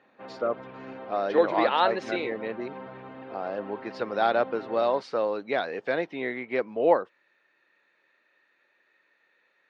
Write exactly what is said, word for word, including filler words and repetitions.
stuff. Uh, George you know, will be on the scene. In Indy, uh, and we'll get some of that up as well. So, yeah, if anything, you're going to get more